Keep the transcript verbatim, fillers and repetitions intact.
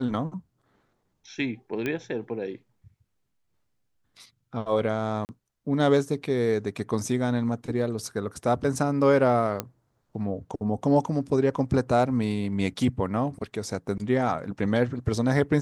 ¿no? Sí, podría ser por ahí. Ahora, una vez de que, de que consigan el material, o sea, lo que estaba pensando era como, como, cómo, cómo podría completar mi, mi equipo, ¿no? Porque, o sea, tendría el primer, el personaje